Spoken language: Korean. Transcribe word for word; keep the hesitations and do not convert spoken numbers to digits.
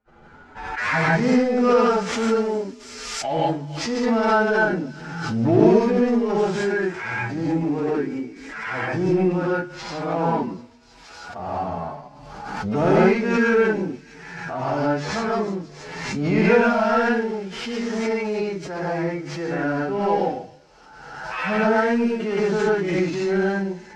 가진 것은 없지만은 모든 것을 가진 것, 가진 것처럼 아, 너희들은 아, 참 이러한 희생이 있다 할지라도 하나님께서 주시는